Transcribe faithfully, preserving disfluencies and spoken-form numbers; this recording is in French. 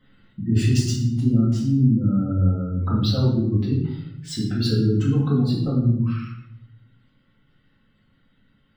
des festivités intimes euh, comme ça ou de beauté, c'est que ça doit toujours commencer par une bouche.